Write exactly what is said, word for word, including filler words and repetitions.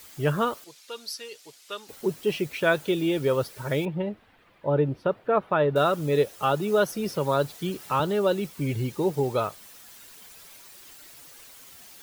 यहाँ उत्तम से उत्तम उच्च शिक्षा के लिए व्यवस्थाएं हैं और इन सब का फायदा मेरे आदिवासी समाज की आने वाली पीढ़ी को होगा।